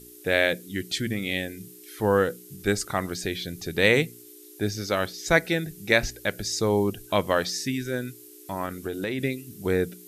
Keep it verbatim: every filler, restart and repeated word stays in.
that you're tuning in for this conversation today. This is our second guest episode of our season on relating with